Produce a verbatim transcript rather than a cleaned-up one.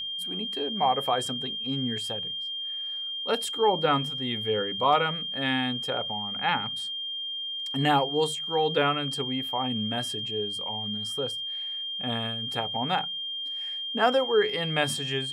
So we need to modify something in your settings. Let's scroll down to the very bottom and tap on apps. And now we'll scroll down until we find messages on this list and tap on that. Now that we're in messages,